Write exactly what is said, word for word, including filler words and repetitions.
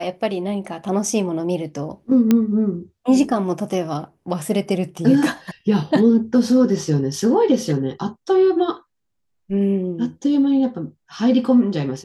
やっぱり何か楽しいものを見ると、うんうんうん。にじかんも例えば忘れてるっていうか。 うわ、いや、本当そうですよね。すごいですよね。あっという間、うん。あっという間にやっぱ入り込んじゃいます